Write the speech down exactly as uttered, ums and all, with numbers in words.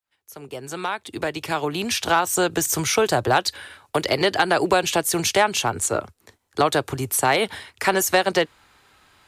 Zum Gänsemarkt über die Karolinstraße bis zum Schulterblatt und endet an der U-Bahn-Station Sternschanze. Laut der Polizei kann es während der